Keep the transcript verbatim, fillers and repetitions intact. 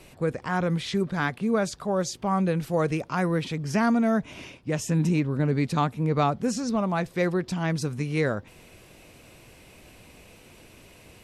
with Adam Schupak, U S correspondent for the Irish Examiner. Yes, indeed, we're going to be talking about, this is one of my favorite times of the year.